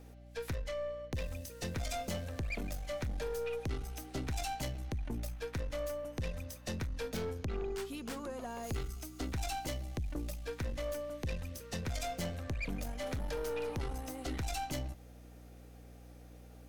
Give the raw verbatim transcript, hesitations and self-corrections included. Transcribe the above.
He blew it like